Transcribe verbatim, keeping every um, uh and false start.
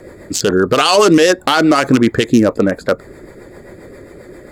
consider. But I'll admit, I'm not going to be picking up the next episode.